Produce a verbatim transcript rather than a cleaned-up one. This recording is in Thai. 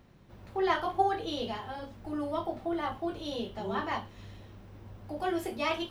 พูดแล้วก็พูดอีกอ่ะเออกูรู้ว่ากูพูดแล้วพูดอีกแต่ว่าแบบกูก็รู้สึกแย่ที่